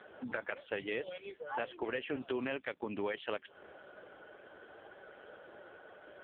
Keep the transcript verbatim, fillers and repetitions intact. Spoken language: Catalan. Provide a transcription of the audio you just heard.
de Carcellers descobreix un túnel que condueix a l'exterior.